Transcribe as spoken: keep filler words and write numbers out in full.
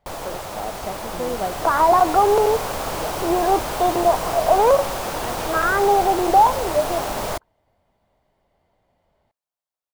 first part, technically, like கலகம் இருட்டில் நான் இருந்தேன்